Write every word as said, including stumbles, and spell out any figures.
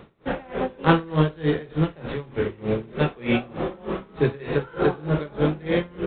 Ah, no, es, es una canción, pero no una Queen. Es, es, es una canción de